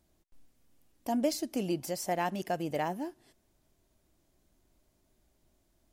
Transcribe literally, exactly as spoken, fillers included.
També s'utilitza ceràmica vidrada